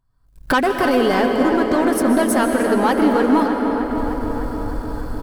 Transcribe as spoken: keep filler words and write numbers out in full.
கடற்கரையில குடும்பத்தோட சுண்டல் சாப்பிடுறது மாதிரி வருமா?